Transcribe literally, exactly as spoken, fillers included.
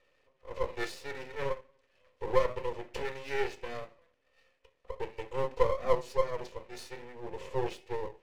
from this city here. Been rapping over twenty years now. I've been in the group called Outsiders from this city. We were the first to